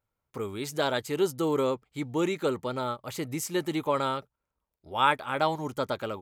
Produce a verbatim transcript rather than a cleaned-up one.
प्रवेशदाराचेरच दवरप ही बरी कल्पना अशें दिसलें तरी कोणाक? वाट आडावन उरता ताका लागून.